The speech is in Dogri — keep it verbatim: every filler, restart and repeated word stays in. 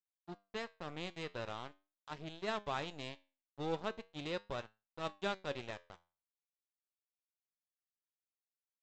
उसके समय के दौरान अहिल्याबाई ने गोहद किले पर कब्जा कर लिया था।